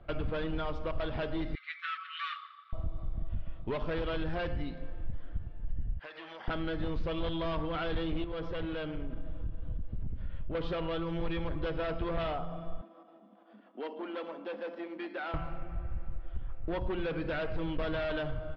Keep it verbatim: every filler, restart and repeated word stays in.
فإن أصدق الحديث كتاب الله وخير الهدي هدي محمد صلى الله عليه وسلم وشر الأمور محدثاتها وكل محدثة بدعة وكل بدعة ضلالة